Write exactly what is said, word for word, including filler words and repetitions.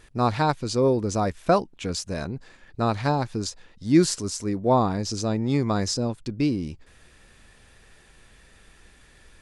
not half as old as I felt just then, not half as uselessly wise as I knew myself to be.